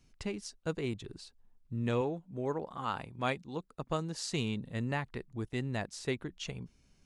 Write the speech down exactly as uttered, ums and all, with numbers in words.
dictates of ages, no mortal eye might look upon the scene enacted within that sacred chamber.